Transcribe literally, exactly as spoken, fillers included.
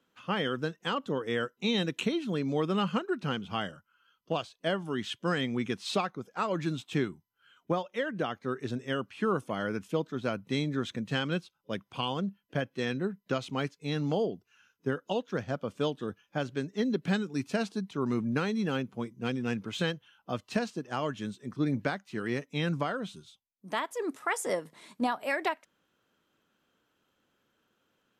higher than outdoor air and occasionally more than one hundred times higher. Plus, every spring we get socked with allergens too. Well, Air Doctor is an air purifier that filters out dangerous contaminants like pollen, pet dander, dust mites, and mold. Their Ultra HEPA filter has been independently tested to remove ninety-nine point nine nine percent of tested allergens, including bacteria and viruses. That's impressive. Now, Air Doctor